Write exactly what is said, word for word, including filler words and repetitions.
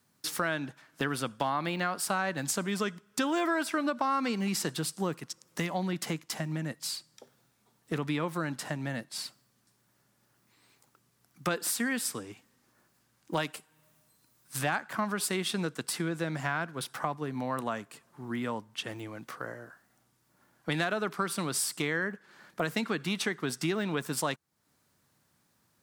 friend, there was a bombing outside and somebody's like, deliver us from the bombing. And he said, just look, it's they only take ten minutes. It'll be over in ten minutes. But seriously, like that conversation that the two of them had was probably more like real, genuine prayer. I mean, that other person was scared, but I think what Dietrich was dealing with is like,